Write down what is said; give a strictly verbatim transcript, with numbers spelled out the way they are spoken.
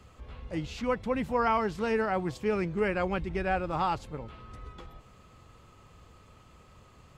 A short twenty-four hours later, I was feeling great. I wanted to get out of the hospital.